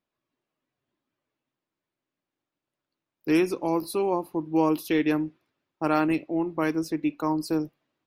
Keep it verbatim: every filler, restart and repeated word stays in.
There is also a football stadium, Harane, owned by the city council.